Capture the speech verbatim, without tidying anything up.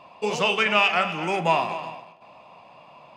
Zelina and Luma.